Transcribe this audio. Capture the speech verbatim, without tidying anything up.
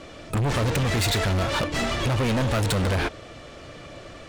ரொம்ப பதட்டமா பேசிட்டு இருக்காங்க. நான் போய் என்னன்னு பார்த்துட்டு வந்துடுறேன்.